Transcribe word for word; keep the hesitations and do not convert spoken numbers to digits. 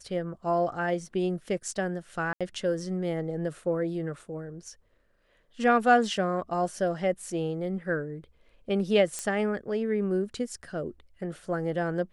him, all eyes being fixed on the five chosen men in the four uniforms. Jean Valjean also had seen and heard, and he had silently removed his coat and flung it on the